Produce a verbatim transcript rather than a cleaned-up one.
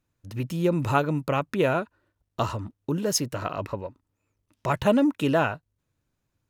द्वितीयं भागं प्राप्य अहम् उल्लसितः अभवम्। पठनं किल?